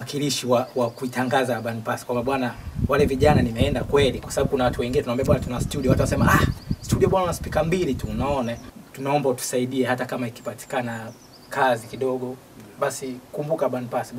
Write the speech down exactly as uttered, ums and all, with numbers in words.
wakilishi wa, wa kuitangaza Urban Pass kwa bwana wale vijana nimeenda kweli, kwa sababu kuna watu wengine tunaomba bwana tuna studio, watu wasema ah studio bwana na speaker mbili tu, unaona tunaomba utusaidie hata kama ikipatikana kazi kidogo, basi kumbuka Urban Pass.